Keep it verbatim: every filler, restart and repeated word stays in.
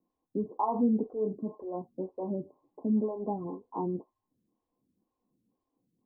This album became popular with the hits "Tumbling Down" and